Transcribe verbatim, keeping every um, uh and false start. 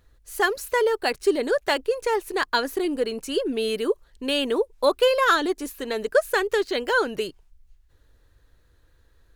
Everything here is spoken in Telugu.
సంస్థలో ఖర్చులను తగ్గించాల్సిన అవసరం గురించి మీరు, నేను ఒకేలా ఆలోచిస్తున్నందుకు సంతోషంగా ఉంది.